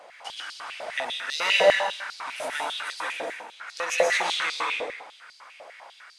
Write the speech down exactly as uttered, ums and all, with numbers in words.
And there we find expression. That's actually